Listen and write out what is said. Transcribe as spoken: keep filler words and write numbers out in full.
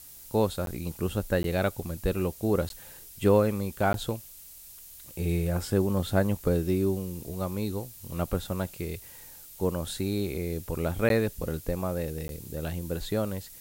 cosas, incluso hasta llegar a cometer locuras. Yo en mi caso, eh, hace unos años perdí un, un amigo, una persona que conocí eh, por las redes, por el tema de, de- de las inversiones,